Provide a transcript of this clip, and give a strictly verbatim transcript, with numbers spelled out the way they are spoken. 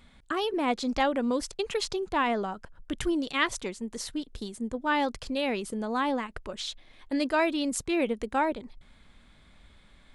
I imagined out a most interesting dialogue between the asters and the sweet peas and the wild canaries in the lilac bush and the guardian spirit of the garden.